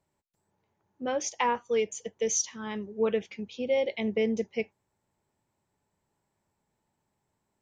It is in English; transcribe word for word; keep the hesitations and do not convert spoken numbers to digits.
Most athletes at this time would have competed and been depicted